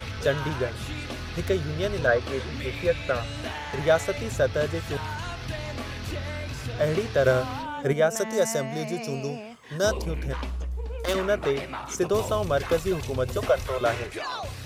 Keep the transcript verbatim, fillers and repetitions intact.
चंडीगढ़ हिकु यूनियन इलाइक़े जी हैसियत तां रियासती सतह जे चूंडूं अहिड़ी तरह रियासती असेंबली जूं चूंडूं न थियूं थियनि ऐं उन ते सिधो संओं मर्कज़ी हुकूमत जो कंट्रोल आहे।